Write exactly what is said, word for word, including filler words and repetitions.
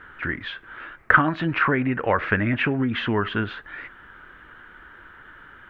concentrated our financial resources